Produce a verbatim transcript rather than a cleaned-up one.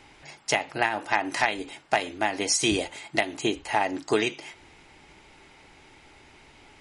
จากลาวผ่านไทยไปมาเลเซียดังที่ทานกุลิต